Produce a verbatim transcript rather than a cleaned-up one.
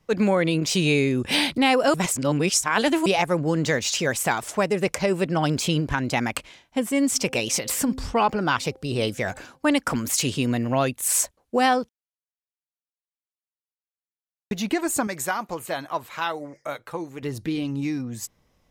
Good morning to you. Now, have you ever wondered to yourself whether the COVID nineteen pandemic has instigated some problematic behaviour when it comes to human rights? Well, could you give us some examples then of how uh, COVID is being used?